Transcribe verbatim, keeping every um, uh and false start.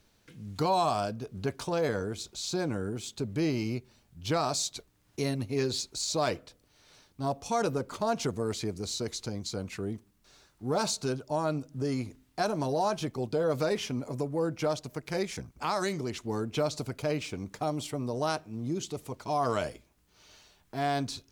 God declares sinners to be just in His sight. Now, part of the controversy of the sixteenth century rested on the etymological derivation of the word justification. Our English word, justification, comes from the Latin justificare. And